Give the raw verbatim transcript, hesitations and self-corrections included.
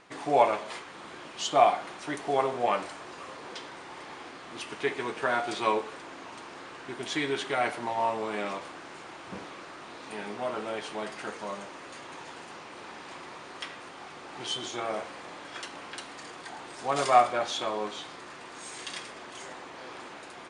Quarter stock, three quarter one. This particular trap is oak. You can see this guy from a long way off. And what a nice light trip on it. This is uh, one of our best sellers.